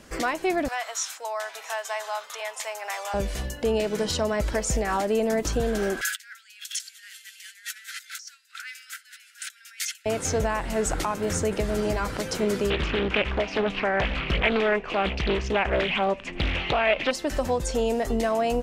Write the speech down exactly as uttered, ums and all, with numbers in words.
My favorite event is floor because I love dancing and I love being able to show my personality in a routine. And so that has obviously given me an opportunity to get closer with her, and we're a club too, so that really helped. But just with the whole team, knowing